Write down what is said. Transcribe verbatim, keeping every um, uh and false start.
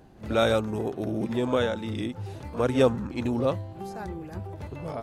bila yan nɔ o ɲɛma yali ye Mariam i ni wula.